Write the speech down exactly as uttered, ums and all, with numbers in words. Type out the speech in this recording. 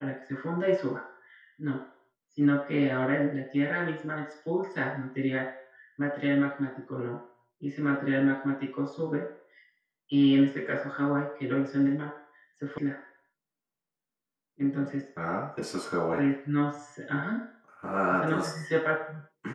para que se funda y suba. No, sino que ahora el la Tierra misma expulsa material material magmático, ¿no? Y ese material magmático sube, y en este caso Hawái, que lo hizo en el mar, se fue la entonces, Ah, eso es Hawái. pues no sé ajá, o Ah, sea, no sé si entonces, sepas tú.